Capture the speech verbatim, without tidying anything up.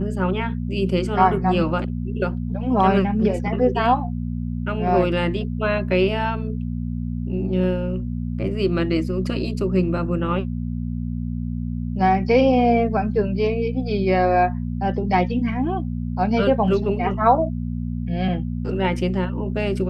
thứ sáu nhá. Đi thế cho nó Rồi được năm, nhiều vậy. Cũng được. đúng Năm rồi, giờ năm thứ giờ sáng sáu thứ đi. sáu. Xong Rồi, rồi là đi qua cái um, ờ, cái gì mà để xuống check in chụp hình bà vừa nói. là cái quảng trường gì cái gì ờ, ờ, tượng đài chiến thắng ở ngay Ờ, cái vòng đúng xoay đúng ngã đúng. sáu. Ừ. Tượng đài chiến thắng. Ok chụp